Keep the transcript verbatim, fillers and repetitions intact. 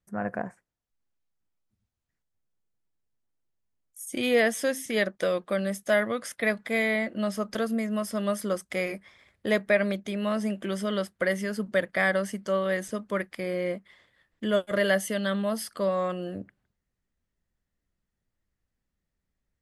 marcas. Sí, eso es cierto. Con Starbucks creo que nosotros mismos somos los que le permitimos incluso los precios súper caros y todo eso porque lo relacionamos con,